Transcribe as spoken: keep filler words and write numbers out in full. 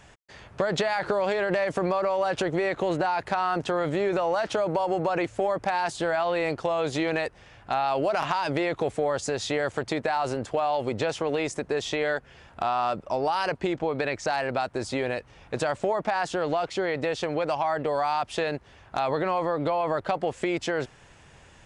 Brett Jackerl here today from Moto Electric Vehicles dot com to review the Electro Bubble Buddy four passenger L E enclosed unit. Uh, what a hot vehicle for us this year for two thousand twelve. We just released it this year. Uh, a lot of people have been excited about this unit. It's our four passenger luxury edition with a hard door option. Uh, we're going to over, go over a couple features.